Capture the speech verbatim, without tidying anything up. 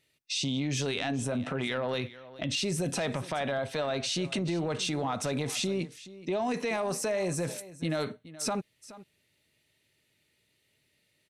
she usually ends them pretty early. And she's the type of fighter, I feel like she can do what she wants. Like if she, the only thing I will say is if, you know, some, some